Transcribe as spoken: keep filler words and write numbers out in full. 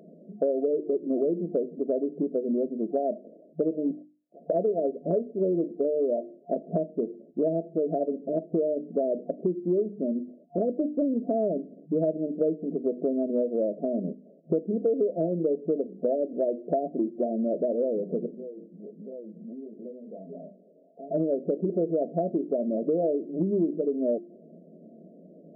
or wage, you know, wage inflation because other people can work the job. But in the otherwise isolated area of Texas, you're actually having actual uh, appreciation, and at the same time, you're having inflation because what's going on in the overall economy. So people who own those sort of bed-like properties down that, that area, because it's very, very weird living down there. Anyway, so people who have properties down there, they are really getting their